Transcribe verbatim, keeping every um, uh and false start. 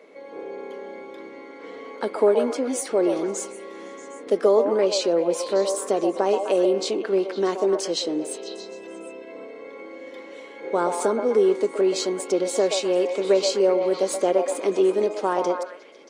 According to historians, the golden ratio was first studied by ancient Greek mathematicians. While some believe the Grecians did associate the ratio with aesthetics and even applied it